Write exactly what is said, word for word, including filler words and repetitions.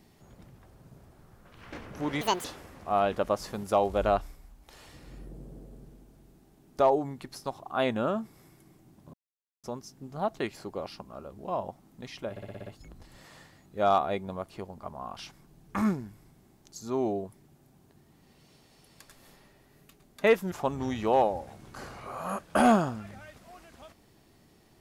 Wo die... Alter, was für ein Sauwetter. Da oben gibt es noch eine. Ansonsten hatte ich sogar schon alle. Wow, nicht schlecht. Ja, eigene Markierung am Arsch. So. Häfen von New York.